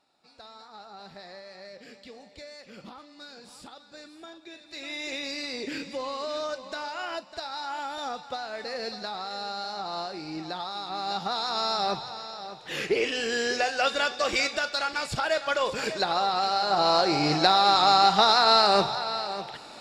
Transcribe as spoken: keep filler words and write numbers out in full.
है क्योंकि हम सब मंगते वो दाता पढ़ ला इलाहा इल्लल्लाह। ज़रा तौहीद दा तराना सारे पढ़ो ला इलाहा